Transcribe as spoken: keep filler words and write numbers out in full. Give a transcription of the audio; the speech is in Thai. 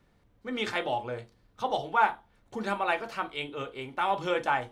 ไม่มีใครบอกเลยเขาบอกผมว่าคุณทำอะไรก็ทำเองเออเองตามอำเภอใจ